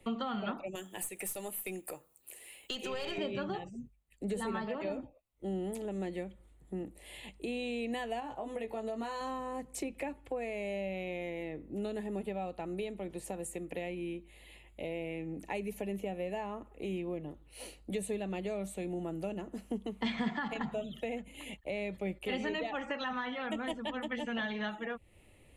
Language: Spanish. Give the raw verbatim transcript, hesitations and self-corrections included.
Un montón, ¿no? Más, así que somos cinco. ¿Y tú eres de todos? Yo soy la mayor. La mayor. Mm, la mayor. Mm. Y nada, hombre, cuando más chicas, pues no nos hemos llevado tan bien, porque tú sabes, siempre hay, eh, hay diferencias de edad. Y bueno, yo soy la mayor, soy muy mandona. Entonces, eh, pues que. Pero eso no ya... es por ser la mayor, ¿no? Eso es por personalidad, pero.